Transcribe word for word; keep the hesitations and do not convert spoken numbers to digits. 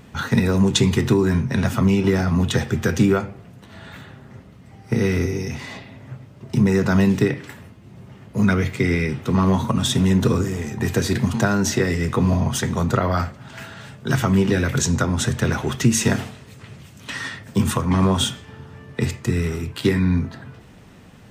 Ha generado mucha inquietud en, en la familia, mucha expectativa. Eh, inmediatamente, una vez que tomamos conocimiento de, de esta circunstancia y de cómo se encontraba la familia, la presentamos este, a la justicia. Informamos este, quién